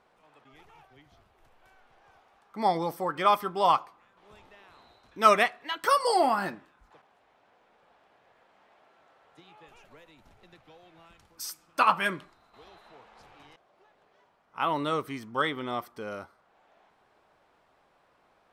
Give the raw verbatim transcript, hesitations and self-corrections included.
Come on, Will Ford, get off your block. No, that, now come on. Stop him. I don't know if he's brave enough to